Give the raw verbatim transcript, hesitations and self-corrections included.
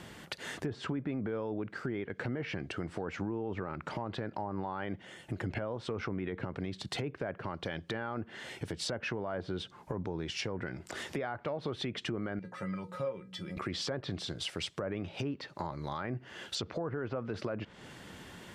This sweeping bill would create a commission to enforce rules around content online and compel social media companies to take that content down if it sexualizes or bullies children. The act also seeks to amend the criminal code to increase sentences for spreading hate online. Supporters of this legislation